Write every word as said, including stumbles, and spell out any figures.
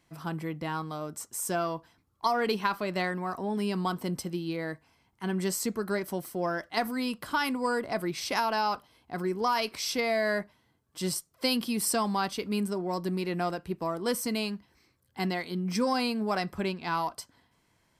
hundred downloads. So already halfway there, and we're only a month into the year. And I'm just super grateful for every kind word, every shout out, every like, share. Just thank you so much. It means the world to me to know that people are listening and they're enjoying what I'm putting out.